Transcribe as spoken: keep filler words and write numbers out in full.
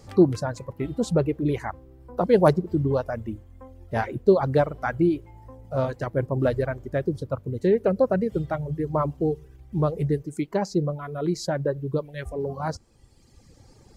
satu misalnya seperti itu sebagai pilihan. Tapi yang wajib itu dua tadi. Ya, itu agar tadi uh, capaian pembelajaran kita itu bisa terpenuhi. Jadi contoh tadi tentang dia mampu mengidentifikasi, menganalisa dan juga mengevaluasi